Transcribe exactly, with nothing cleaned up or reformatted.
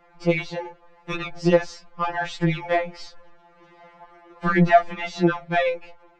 that exists on our street banks. For a definition of bank,